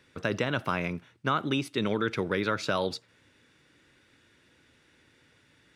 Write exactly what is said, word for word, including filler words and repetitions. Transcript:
with identifying, not least in order to raise ourselves